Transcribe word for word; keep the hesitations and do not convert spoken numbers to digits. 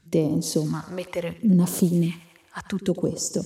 insomma mettere una fine a tutto questo.